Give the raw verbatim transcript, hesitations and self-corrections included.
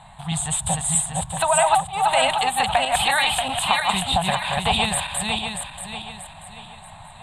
resistance. So what I hope you think is that bacteria can talk to each other. They use, they use